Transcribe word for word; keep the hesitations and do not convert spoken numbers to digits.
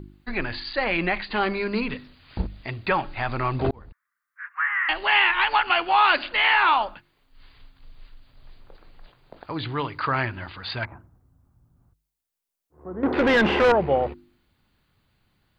you're going to say next time you need it. And don't have it on board. Where? I want my watch now! I was really crying there for a second. For these to be insurable,